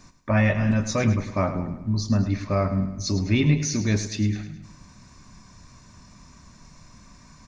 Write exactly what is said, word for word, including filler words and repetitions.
Bei einer Zeugenbefragung muss man die Fragen so wenig suggestiv